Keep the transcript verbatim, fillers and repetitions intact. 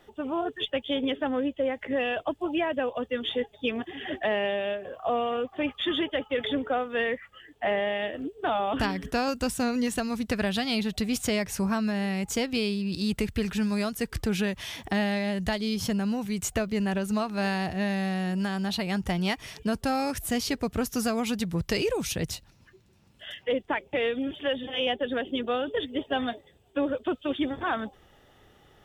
To było też takie niesamowite, jak opowiadał o tym wszystkim, o swoich przeżyciach pielgrzymkowych. No. Tak, to, to są niesamowite wrażenia i rzeczywiście jak słuchamy ciebie i, i tych pielgrzymujących, którzy e, dali się namówić tobie na rozmowę e, na naszej antenie, no to chce się po prostu założyć buty i ruszyć. E, tak, myślę, że ja też właśnie, bo też gdzieś tam podsłuchiwałam